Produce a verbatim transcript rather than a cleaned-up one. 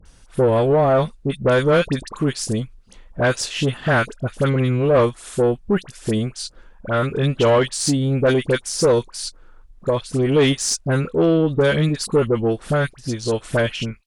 For a while, it diverted Chrissy, as she had a feminine love for pretty things and enjoyed seeing delicate silks, costly lace, and all their indescribable fantasies of fashion.